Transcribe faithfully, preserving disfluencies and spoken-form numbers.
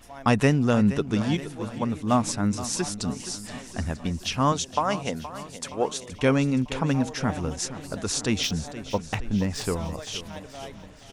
I then learned that the youth was one of Larsan's assistants and had been charged by him to watch the going and coming of travellers at the station of Epinay-sur-Orge.